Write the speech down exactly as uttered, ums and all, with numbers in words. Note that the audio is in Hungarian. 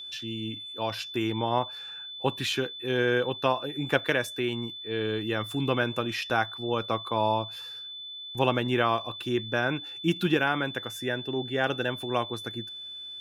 vallási-as téma, ott is ö, ott a, inkább keresztény ö, ilyen fundamentalisták voltak a, valamennyire a, a képben. Itt ugye rámentek a szientológiára, de nem foglalkoztak itt